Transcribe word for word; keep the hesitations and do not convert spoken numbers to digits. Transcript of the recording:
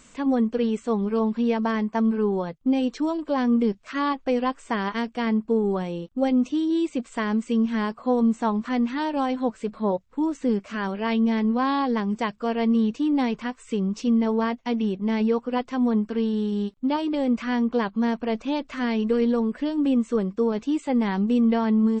รัฐมนตรีส่งโรงพยาบาลตำรวจในช่วงกลางดึกคาดไปรักษาอาการป่วยวันที่ยี่สิบสามสิงหาคมสองพันห้าร้อยหกสิบหกผู้สื่อข่าวรายงานว่าหลังจากกรณีที่นายทักษิณชินวัตรอดีตนายกรัฐมนตรีได้เดินทางกลับมาประเทศไทยโดยลงเครื่องบินส่วนตัวที่สนามบินดอนเมือง